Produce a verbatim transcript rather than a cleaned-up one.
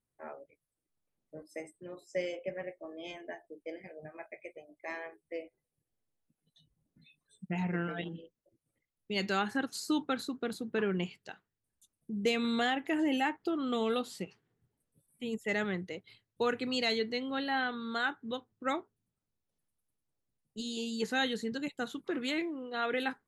Abre. Entonces, no sé qué me recomiendas. ¿Tú tienes alguna marca que te encante? Mira, te voy a ser súper, súper, súper honesta. De marcas de lacto no lo sé, sinceramente. Porque mira, yo tengo la MacBook Pro y esa yo siento que está súper bien. Abre las